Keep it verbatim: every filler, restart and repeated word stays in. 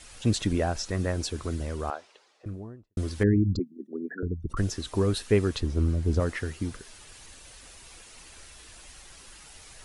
questions to be asked and answered when they arrived, and Warrington was very indignant when he heard of the prince's gross favoritism of his archer Hubert.